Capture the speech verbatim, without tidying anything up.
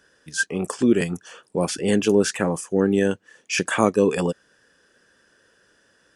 including Los Angeles, California, Chicago, Illinois,